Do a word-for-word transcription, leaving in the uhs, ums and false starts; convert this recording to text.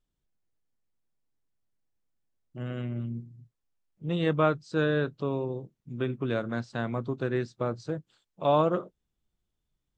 हम्म। नहीं, ये बात से तो बिल्कुल यार मैं सहमत हूँ तेरे इस बात से। और